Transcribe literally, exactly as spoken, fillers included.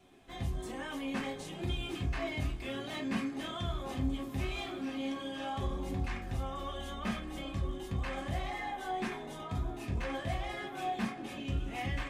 Tell me that you need me, baby girl, let me know. When you're feeling low, call on me. Whatever you want, whatever you need. And